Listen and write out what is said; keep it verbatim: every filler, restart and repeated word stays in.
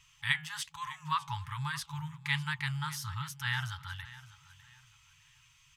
Adjust करूंक वा compromise करूंक केन्ना केन्ना सहज तयार जाताले.